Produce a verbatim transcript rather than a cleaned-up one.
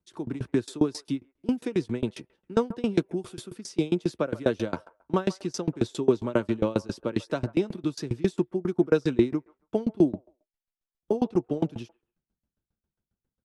descobrir pessoas que, infelizmente, não têm recursos suficientes para viajar, mas que são pessoas maravilhosas para estar dentro do serviço público brasileiro. Ponto. Outro ponto de